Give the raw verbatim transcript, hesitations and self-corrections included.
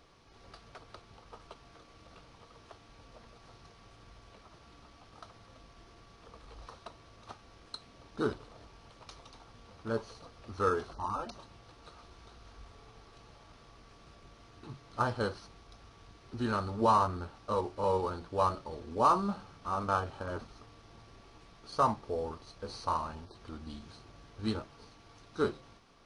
Good. Let's verify. I have V LAN one oh oh and one oh one, and I have some ports assigned to these V LANs. Good.